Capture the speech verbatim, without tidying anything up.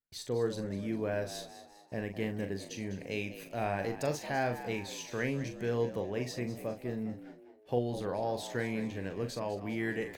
stores in the U S, and again, that is June eighth. Uh, it does have a strange build. The lacing fucking holes are all strange, and it looks all weird. It